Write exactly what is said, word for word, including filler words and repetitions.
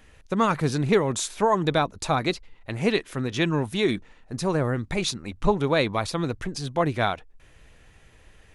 The markers and heralds thronged about the target and hid it from the general view until they were impatiently pulled away by some of the prince's bodyguard.